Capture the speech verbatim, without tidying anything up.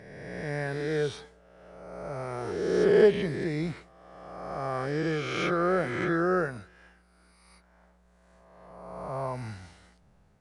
and it is uh, sufficiency. Uh, it is sure and sure and um,